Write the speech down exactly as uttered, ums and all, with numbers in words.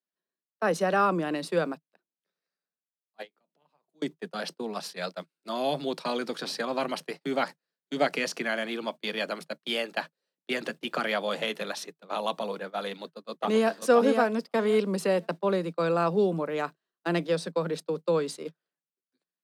Taisi jäädä aamiainen syömättä. Aika paha kuitti taisi tulla sieltä. No, mutta hallituksessa siellä on varmasti hyvä, hyvä keskinäinen ilmapiiri ja tämmöistä pientä, pientä tikaria voi heitellä sitten vähän lapaluiden väliin. Mutta tota, niin ja tota, se on hyvä. Nyt kävi ilmi se, että poliitikoilla on huumoria, ainakin jos se kohdistuu toisiin.